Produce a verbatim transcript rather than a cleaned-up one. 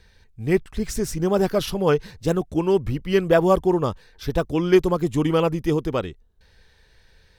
নেটফ্লিক্সে সিনেমা দেখার সময় যেন কোনও ভিপিএন ব্যবহার করো না। সেটা করলে তোমাকে জরিমানা দিতে হতে পারে।